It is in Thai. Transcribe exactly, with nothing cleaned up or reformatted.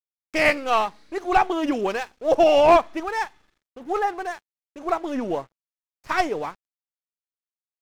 เก่งเหรอนี่กูรับมืออยู่เนี่ยโอ้โหจริงปะเนี่ยมึงพูดเล่นปะเนี่ยนี่กูรับมืออยู่ใช่เหรอวะ